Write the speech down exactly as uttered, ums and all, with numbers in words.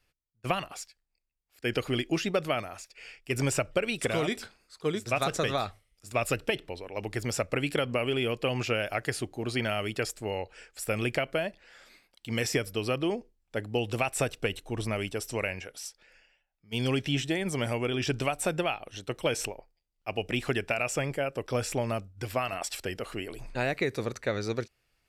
dvanásť. V tejto chvíli už iba dvanásť. Keď sme sa prvýkrát... Skolik? Skolik? Z dvadsaťpäť. Z dvadsaťpäť, pozor, lebo keď sme sa prvýkrát bavili o tom, že aké sú kurzy na víťazstvo v Stanley Cupe, taký mesiac dozadu, tak bol dvadsaťpäť kurz na víťazstvo Rangers. Minulý týždeň sme hovorili, že dvadsaťdva, že to kleslo. A po príchode Tarasenka to kleslo na dvanásť v tejto chvíli. A aké je to vrtkavé? Zober